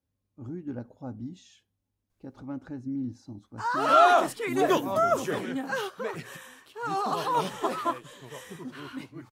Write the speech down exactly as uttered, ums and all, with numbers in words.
Rue de la Croix-Biche, quatre-vingt-treize mille cent soixante. Ah, qu'est-ce qu'il y a eu?